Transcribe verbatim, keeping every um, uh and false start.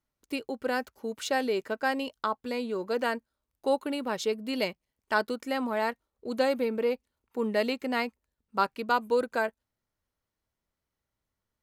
ती उपरांत खुबश्या लेखकांनी आपलें योगदान कोंकणी भाशेक दिलें तातूंतले म्हळ्यार उदय भेंब्रे, पुंडलीक नायक, बाकीबाब बोरकार,